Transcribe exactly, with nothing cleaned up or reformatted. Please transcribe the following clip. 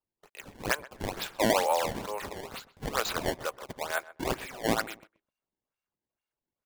If you can, please follow all of those rules. Press the home depot plan if you want to be